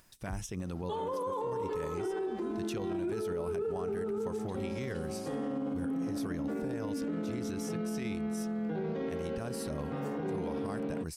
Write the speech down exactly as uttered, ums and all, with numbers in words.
fasting in the wilderness for forty days. The children of Israel had wandered for forty years. Where Israel fails, Jesus succeeds. And he does so through a heart that